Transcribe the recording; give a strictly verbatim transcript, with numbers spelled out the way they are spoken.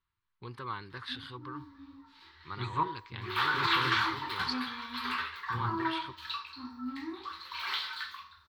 وانت ما عندكش خبره. ما انا هقول لك يعني هو ده السؤال. هو ما عندوش خبره.